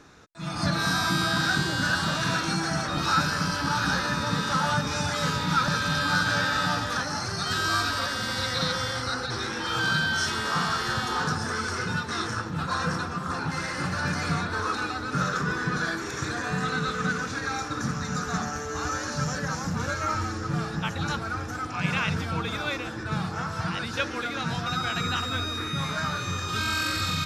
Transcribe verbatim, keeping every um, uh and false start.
പൊളിക്കുന്ന